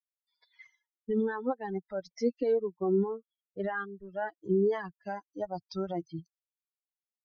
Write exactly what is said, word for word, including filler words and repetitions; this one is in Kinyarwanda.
Nimwamagane politiki y'urugomo irandura imyaka y'abaturage.